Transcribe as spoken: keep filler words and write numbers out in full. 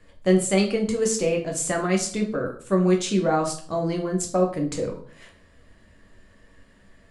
then sank into a state of semi-stupor from which he roused only when spoken to.